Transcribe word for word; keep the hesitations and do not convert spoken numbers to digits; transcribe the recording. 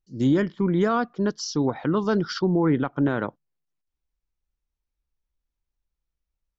Di yal tulya akken ad tessewḥleḍ anekcum ur ilaqen ara.